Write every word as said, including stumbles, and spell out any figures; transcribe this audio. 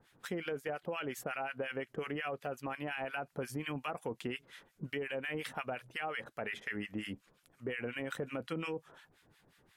خې له زیاتوالي سره د وکټوريا او تازمانیا ایالت په ځینو برخو کې بیړنۍ خبرتیاوې خپرې شوې دي. بیړنۍ خدمتونو